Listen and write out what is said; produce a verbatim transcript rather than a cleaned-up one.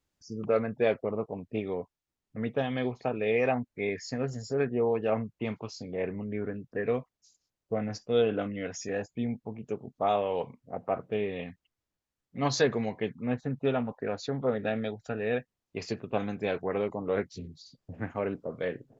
Estoy totalmente de acuerdo contigo. A mí también me gusta leer, aunque siendo sincero, llevo ya un tiempo sin leerme un libro entero. Con esto de la universidad estoy un poquito ocupado. Aparte, no sé, como que no he sentido la motivación, pero a mí también me gusta leer y estoy totalmente de acuerdo con lo de que es mejor el papel.